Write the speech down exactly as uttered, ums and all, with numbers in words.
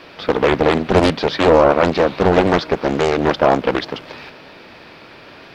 servei de la improvisació ha arranjat problemes que també no estaven previstos.